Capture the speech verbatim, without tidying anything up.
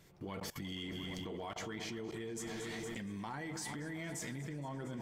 what the the watch ratio is. In my experience, anything longer than